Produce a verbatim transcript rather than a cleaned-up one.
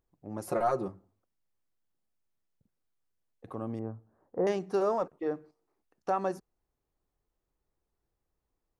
Um mestrado? Economia. É, então, é porque. Tá, mas